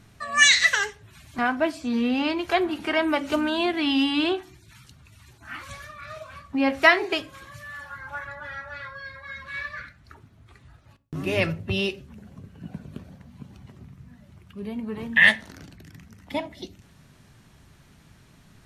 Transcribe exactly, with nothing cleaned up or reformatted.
Apa sih? Ini kan dikrem buat kemiri. Biar cantik. Gempi. Godain, godain. Ah? Gempi.